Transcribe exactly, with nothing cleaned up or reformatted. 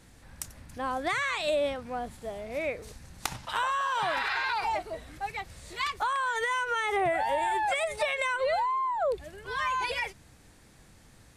Now that it must have hurt. Oh! Okay, next! Oh, that might hurt. This turned out, woo! Hey guys!